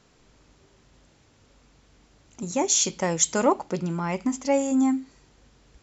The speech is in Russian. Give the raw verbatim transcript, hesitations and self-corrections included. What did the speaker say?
я считаю что рок поднимает настроение